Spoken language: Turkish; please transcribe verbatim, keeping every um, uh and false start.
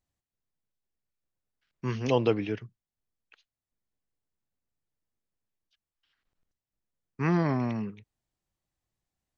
Hı hı, onu da biliyorum. Hmm.